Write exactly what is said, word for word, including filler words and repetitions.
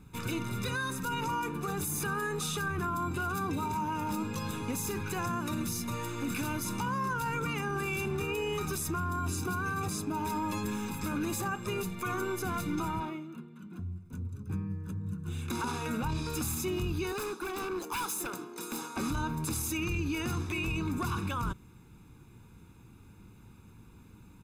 It fills my heart with sunshine all the while. Yes, it does. Because all I really need is a smile, smile, smile from these happy friends of mine. I like to see you grin, awesome. I love to see you beam, rock on.